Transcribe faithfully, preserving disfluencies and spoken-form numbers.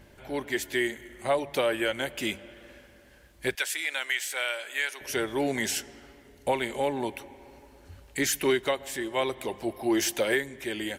kurkisti hautaan ja näki, että siinä missä Jeesuksen ruumis oli ollut, istui kaksi valkopukuista enkeliä.